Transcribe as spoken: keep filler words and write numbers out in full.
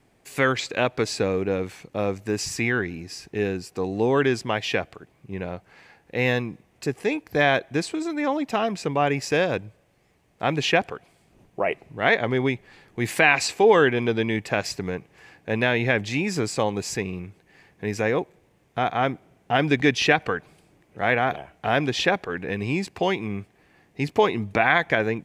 first episode of, of this series is the Lord is my shepherd, you know, and to think that this wasn't the only time somebody said, I'm the shepherd. Right. Right. I mean, we, we fast forward into the New Testament and now you have Jesus on the scene and he's like, oh, I, I'm, I'm the good shepherd, right? I, yeah. I'm the shepherd. And he's pointing, he's pointing back, I think,